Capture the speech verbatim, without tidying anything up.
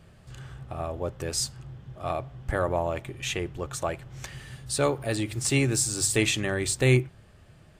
uh, what this uh, parabolic shape looks like. So as you can see, this is a stationary state.